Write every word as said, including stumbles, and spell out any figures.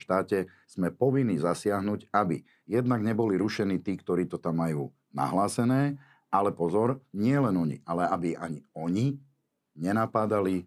štáte sme povinní zasiahnuť, aby jednak neboli rušení tí, ktorí to tam majú nahlásené, ale pozor, nie len oni, ale aby ani oni nenapádali